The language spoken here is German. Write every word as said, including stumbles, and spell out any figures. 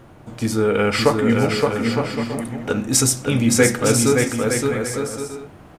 diese äh, Schockübung, äh, Schock, Schock, Schock, dann ist das irgendwie weg, weißt du?